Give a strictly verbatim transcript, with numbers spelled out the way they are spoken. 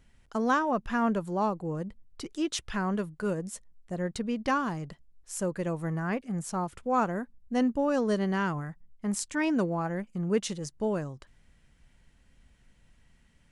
Allow a pound of logwood to each pound of goods that are to be dyed. Soak it overnight in soft water, then boil it an hour, and strain the water in which it is boiled.